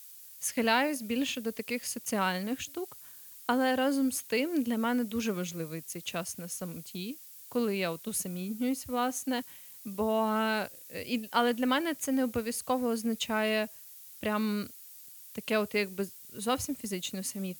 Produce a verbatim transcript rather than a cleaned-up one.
Схиляюсь більше до таких соціальних штук, але разом з тим для мене дуже важливий цей час на самоті, коли я от усамітнююсь, власне. Бо, е, і, але для мене це не обов'язково означає прям таке от якби зовсім фізичне